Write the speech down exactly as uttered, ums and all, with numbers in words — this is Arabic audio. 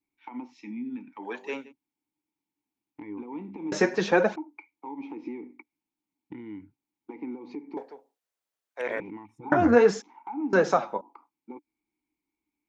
خمس سنين من اول تاني. ايوه لو انت ما سبتش هدفك هو مش هيسيبك، امم لكن لو سبته مع السلامه. عامل زي عامل زي صاحبك